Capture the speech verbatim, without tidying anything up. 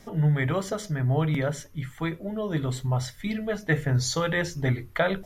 Numerosas memorias y fue uno de los más firmes defensores del cálculo